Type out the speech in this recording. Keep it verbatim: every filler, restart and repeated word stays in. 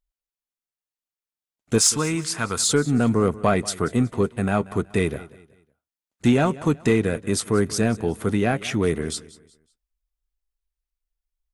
The slaves have a certain number of bytes for input and output data. The output data is, for example, for the actuators,